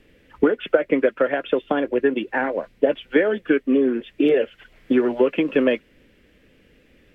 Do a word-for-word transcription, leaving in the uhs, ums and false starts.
We're expecting that perhaps he'll sign it within the hour. That's very good news if you're looking to make